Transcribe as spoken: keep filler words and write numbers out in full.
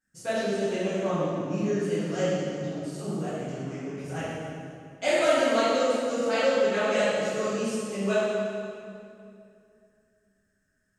Especially since they went from leaders and legends, which I'm so glad they did away with, 'cause I everybody didn't like those those titles, but now we gotta destroy beasts and weapons.